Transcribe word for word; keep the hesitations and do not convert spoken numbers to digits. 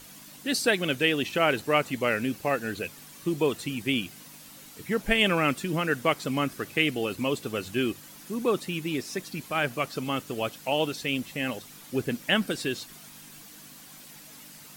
This segment of Daily Shot is brought to you by our new partners at Fubo T V. If you're paying around two hundred bucks a month for cable, as most of us do, Fubo T V is sixty-five bucks a month to watch all the same channels with an emphasis